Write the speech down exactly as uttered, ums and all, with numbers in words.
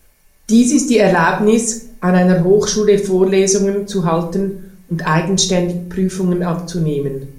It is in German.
Dies ist die Erlaubnis, an einer Hochschule Vorlesungen zu halten und eigenständig Prüfungen abzunehmen.